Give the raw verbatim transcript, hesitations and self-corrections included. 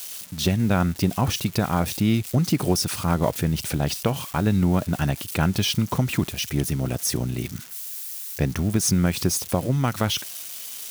Gendern, den Aufstieg der AfD und die große Frage, ob wir nicht vielleicht doch alle nur in einer gigantischen Computerspielsimulation leben. Wenn du wissen möchtest, warum Mark Waschke